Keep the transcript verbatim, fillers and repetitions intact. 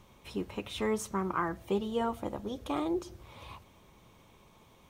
A few pictures from our video for the weekend.